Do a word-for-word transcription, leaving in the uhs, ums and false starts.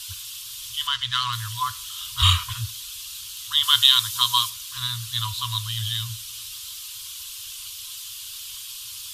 You might be down on your luck. Or you might be on the come up, and then, you know, someone leaves you.